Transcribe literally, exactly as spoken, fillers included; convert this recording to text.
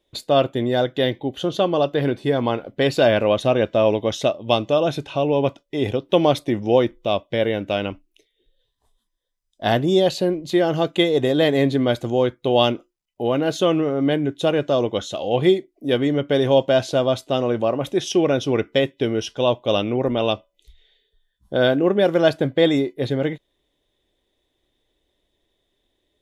Startin jälkeen K U P S on samalla tehnyt hieman pesäeroa sarjataulukossa. Vantaalaiset haluavat ehdottomasti voittaa perjantaina. N J S sen sijaan hakee edelleen ensimmäistä voittoaan. O N S on mennyt sarjataulukossa ohi, ja viime peli H P S vastaan oli varmasti suuren suuri pettymys Klaukkalan Nurmella. Nurmijärveläisten peli esimerkiksi